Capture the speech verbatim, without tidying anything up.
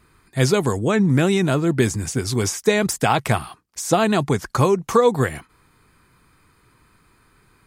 has over one million other businesses with Stamps dot com. Sign up with code PROGRAM.